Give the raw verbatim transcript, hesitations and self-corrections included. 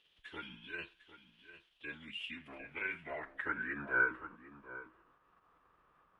Kølle, kølle, den ikke var med var køllen der, køllen der.